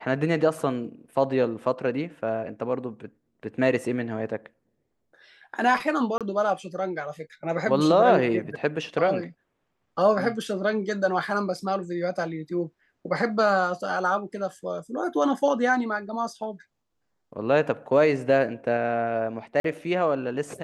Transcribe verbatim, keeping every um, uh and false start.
احنا الدنيا دي اصلا فاضية الفترة دي، فانت برضو بت... بتمارس ايه من هواياتك؟ انا احيانا برضو بلعب شطرنج على فكره، انا بحب الشطرنج والله جدا. بتحب الشطرنج؟ اه. اه مم. بحب الشطرنج جدا، واحيانا بسمع له فيديوهات على اليوتيوب، وبحب العبه كده في في الوقت وانا فاضي يعني مع الجماعه اصحابي. والله طب كويس، ده انت محترف فيها ولا لسه